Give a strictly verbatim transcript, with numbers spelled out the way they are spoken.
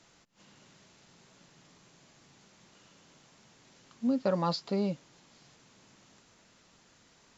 мы тормозты